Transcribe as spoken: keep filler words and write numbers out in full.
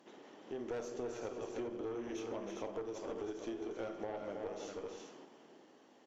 Investors have a few bullish on the company's ability to add more members.